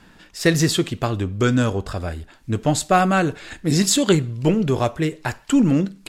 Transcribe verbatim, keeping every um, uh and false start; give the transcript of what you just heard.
Celles et ceux qui parlent de bonheur au travail ne pensent pas à mal, mais il serait bon de rappeler à tout le monde